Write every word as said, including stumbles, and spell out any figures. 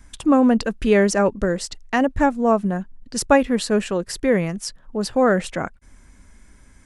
moment of Pierre's outburst, Anna Pavlovna, despite her social experience, was horror-struck.